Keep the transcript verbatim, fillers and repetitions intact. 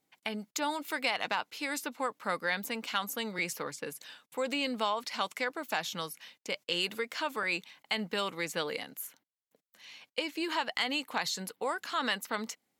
And don't forget about peer support programs and counseling resources for the involved healthcare professionals to aid recovery and build resilience. If you have any questions or comments from